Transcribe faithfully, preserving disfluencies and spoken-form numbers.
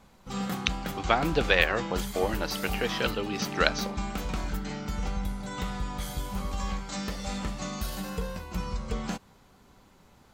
Van de Veer was born as Patricia Louise Dressel.